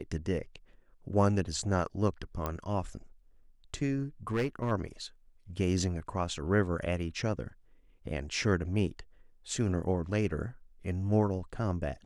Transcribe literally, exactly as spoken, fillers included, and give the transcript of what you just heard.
to Dick, one that is not looked upon often. Two great armies, gazing across a river at each other, and sure to meet, sooner or later, in mortal combat.